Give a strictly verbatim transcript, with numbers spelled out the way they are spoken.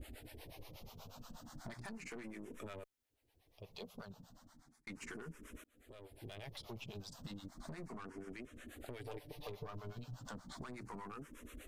I can show you uh, a different feature of Max, which is the Playbar movie. I always like the Playbar movie. The Playbar.